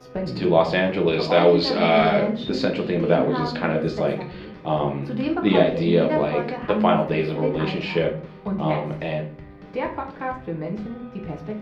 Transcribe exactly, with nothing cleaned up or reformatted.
to Los Angeles, that was uh, the central theme of that was just kind of this like um, the idea of like the final days of a relationship um, and